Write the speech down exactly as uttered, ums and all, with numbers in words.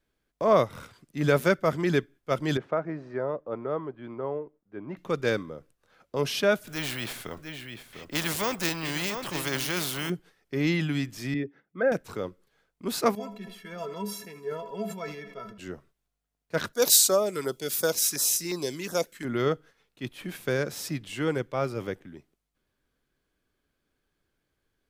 Or, il y avait parmi les, parmi les pharisiens un homme du nom de Nicodème, un chef des Juifs. Des Juifs. Il vint des nuits trouver Jésus et il lui dit, « Maître, nous savons que tu es un enseignant envoyé par Dieu, car personne ne peut faire ces signes miraculeux que tu fais si Dieu n'est pas avec lui. »